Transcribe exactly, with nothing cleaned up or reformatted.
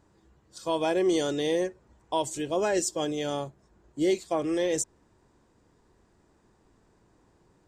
خاورمیانه، آفریقا و اسپانیا یک قانون